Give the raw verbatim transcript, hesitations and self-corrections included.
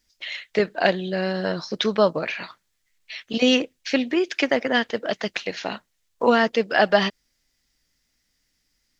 تبقى الخطوبة برّه. ليه؟ في البيت كده، كده هتبقى تكلفة، وهتبقى بهد